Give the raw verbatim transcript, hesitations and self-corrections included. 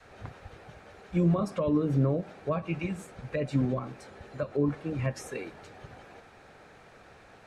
"You must always know what it is that you want," the old king had said.